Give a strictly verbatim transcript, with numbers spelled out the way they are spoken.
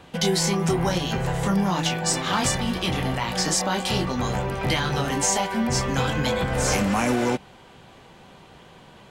Introducing the Wave from Rogers. High-speed internet access by cable modem. Download in seconds, not minutes. In my world.